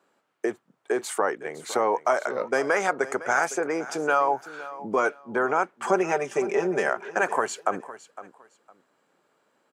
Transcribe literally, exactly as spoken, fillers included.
it it's frightening. It's frightening. So, I, so they may have the they capacity, have the capacity to, know, to know, but they're not putting anything in there. And of course, I'm.